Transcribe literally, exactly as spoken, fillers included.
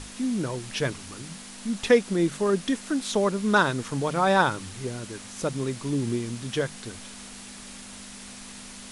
"You know, gentlemen, you take me for a different sort of man from what I am," he added, suddenly gloomy and dejected.